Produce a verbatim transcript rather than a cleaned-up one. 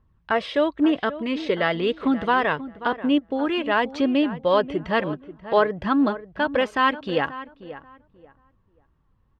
अशोक ने अपने शिलालेखों द्वारा अपने पूरे राज्य में बौद्ध धर्म और धम्म का प्रसार किया।